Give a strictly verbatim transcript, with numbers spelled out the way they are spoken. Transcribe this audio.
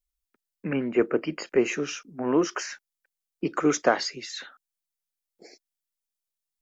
Menja petits peixos, mol·luscs i crustacis.